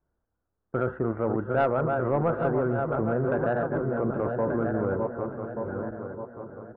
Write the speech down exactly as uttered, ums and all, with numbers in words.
Però si el rebutjaven, Roma seria l'instrument de càstig contra el poble jueu.